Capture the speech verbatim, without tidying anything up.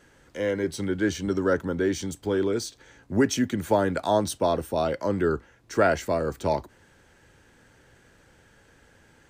And it's an addition to the recommendations playlist, which you can find on Spotify under Trash Fire of Talk.